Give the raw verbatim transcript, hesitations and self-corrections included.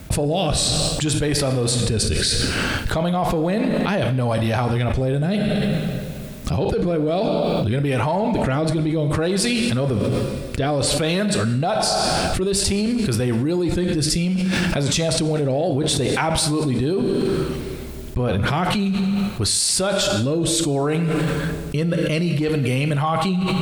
a loss just based on those statistics. Coming off a win, I have no idea how they're going to play tonight. I hope they play well. They're going to be at home. The crowd's going to be going crazy. I know the Dallas fans are nuts for this team because they really think this team has a chance to win it all, which they absolutely do. But in hockey, with such low scoring in any given game in hockey,